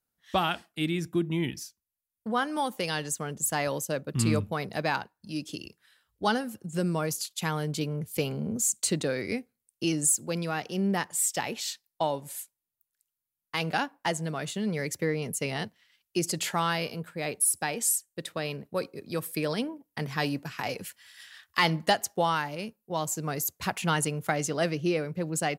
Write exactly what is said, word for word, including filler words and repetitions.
But it is good news. One more thing I just wanted to say also, but to mm. your point about Yuki, one of the most challenging things to do is when you are in that state of anger as an emotion and you're experiencing it, is to try and create space between what you're feeling and how you behave. And that's why, whilst the most patronising phrase you'll ever hear when people say